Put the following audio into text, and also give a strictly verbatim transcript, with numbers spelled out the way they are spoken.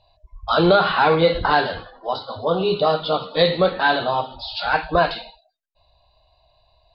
Anna Harriet Allen was the only daughter of Edmund Allen of Strathmartin.